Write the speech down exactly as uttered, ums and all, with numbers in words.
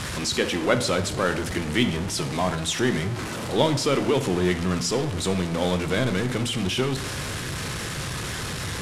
on sketchy websites prior to the convenience of modern streaming, alongside a willfully ignorant soul whose only knowledge of anime comes from the show's